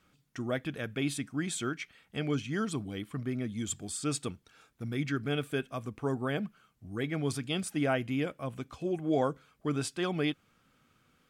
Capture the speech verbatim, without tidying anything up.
directed at basic research and was years away from being a usable system. The major benefit of the program, Reagan was against the idea of the Cold War, where the stalemate